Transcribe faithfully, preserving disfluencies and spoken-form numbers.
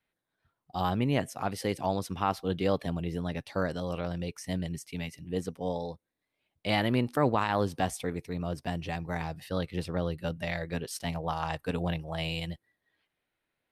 Uh, I mean, yeah, it's obviously, it's almost impossible to deal with him when he's in, like, a turret that literally makes him and his teammates invisible. And, I mean, for a while, his best three v three mode's been Gem Grab. I feel like he's just really good there, good at staying alive, good at winning lane.